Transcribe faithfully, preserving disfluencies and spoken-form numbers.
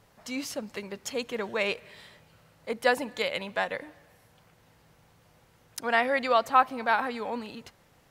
do something to take it away, it doesn't get any better. When I heard you all talking about how you only eat